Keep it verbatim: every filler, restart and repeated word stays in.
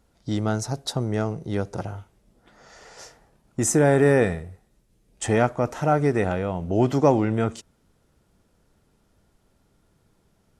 이만 사천 명이었더라. 이스라엘의 죄악과 타락에 대하여 모두가 울며